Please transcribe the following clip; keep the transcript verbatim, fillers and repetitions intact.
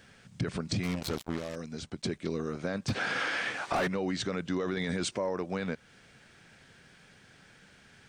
different teams as we are in this particular event. I know he's going to do everything in his power to win it.